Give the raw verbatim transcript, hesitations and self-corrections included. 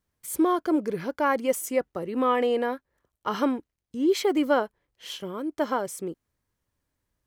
अस्माकं गृहकार्यस्य परिमाणेन अहम् ईषदिव श्रान्तः अस्मि।